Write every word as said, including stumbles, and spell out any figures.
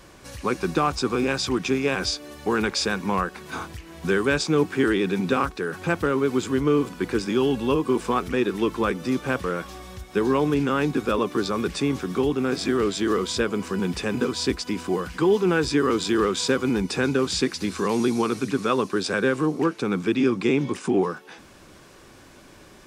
like the dots of a S or G S, or an accent mark. There was no period in Doctor Pepper. It was removed because the old logo font made it look like D Pepper. There were only nine developers on the team for GoldenEye zero zero seven for Nintendo sixty-four. GoldenEye zero zero seven Nintendo sixty-four, only one of the developers had ever worked on a video game before.